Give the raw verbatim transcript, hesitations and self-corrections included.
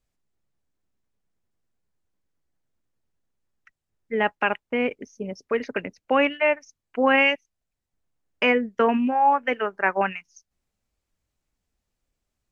La parte sin spoilers o con spoilers, pues el domo de los dragones.